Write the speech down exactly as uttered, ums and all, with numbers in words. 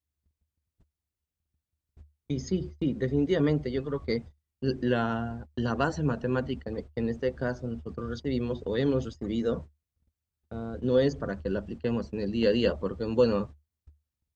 Y sí, sí, definitivamente. Yo creo que la, la base matemática en, en este caso nosotros recibimos o hemos recibido, ah, no es para que la apliquemos en el día a día, porque, bueno,